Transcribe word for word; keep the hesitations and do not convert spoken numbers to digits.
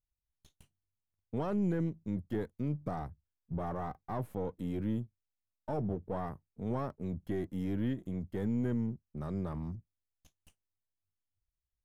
Nwanne m nke nta gbara afọ iri, ọ bụkwa nwa nke iri nke nne m na nna m.